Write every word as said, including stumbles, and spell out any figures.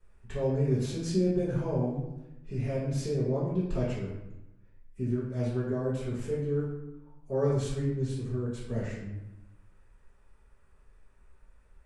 He told me that since he had been home, he hadn't seen a woman to touch her, either as regards her figure or the sweetness of her expression.